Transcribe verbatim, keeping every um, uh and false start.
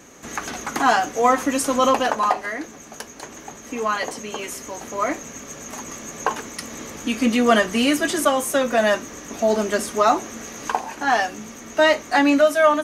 uh, or for just a little bit longer if you want it to be useful for. You could do one of these, which is also going to hold them just well. Um, but, I mean, those are honestly